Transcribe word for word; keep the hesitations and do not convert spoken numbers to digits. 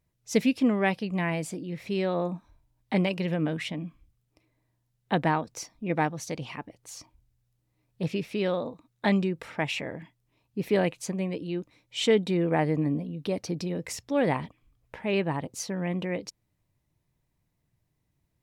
So if you can recognize that you feel a negative emotion about your Bible study habits, if you feel undue pressure, you feel like it's something that you should do rather than that you get to do, explore that. Pray about it. Surrender it.